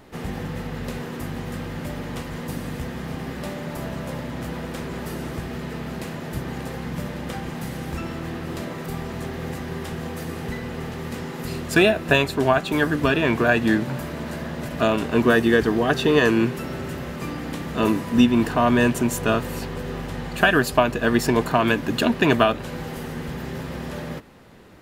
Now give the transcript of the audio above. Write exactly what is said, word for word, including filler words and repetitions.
So yeah, thanks for watching, everybody. I'm glad you, um, I'm glad you guys are watching and um, leaving comments and stuff. Try to respond to every single comment. The junk thing about